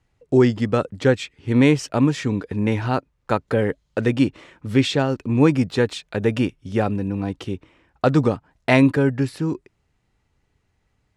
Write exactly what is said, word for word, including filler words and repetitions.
ꯑꯣꯏꯒꯤꯕ ꯖꯖ ꯍꯤꯃꯦꯁ ꯑꯃꯁꯨꯡ ꯅꯦꯍꯥ ꯀꯛꯀꯔ ꯑꯗꯒꯤ ꯕꯤꯁꯥꯜ ꯃꯣꯏꯒꯤ ꯖꯖ ꯑꯗꯒꯤ ꯌꯥꯝꯅ ꯅꯨꯡꯉꯥꯏꯈꯤ꯫ ꯑꯗꯨꯒ ꯑꯦꯡꯀꯔꯗꯨꯁꯨ